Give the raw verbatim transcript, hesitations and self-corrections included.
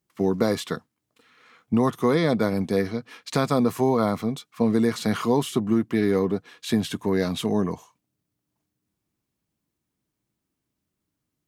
voor bijster. Noord-Korea daarentegen staat aan de vooravond van wellicht zijn grootste bloeiperiode sinds de Koreaanse oorlog.